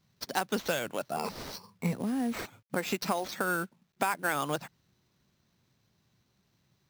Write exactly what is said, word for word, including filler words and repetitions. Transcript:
episode with us. It was. Where she tells her background with